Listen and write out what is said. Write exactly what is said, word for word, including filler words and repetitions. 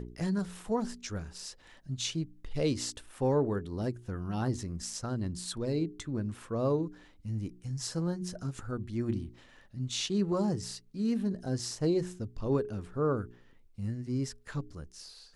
and a fourth dress, and she paced forward like the rising sun, and swayed to and fro in the insolence of her beauty. And she was, even as saith the poet of her in these couplets.